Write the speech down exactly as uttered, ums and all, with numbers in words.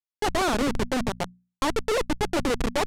அதுக்குள்ள